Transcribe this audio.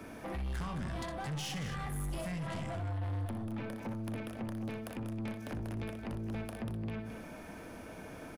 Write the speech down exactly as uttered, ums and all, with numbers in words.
comment, and share. Thank you.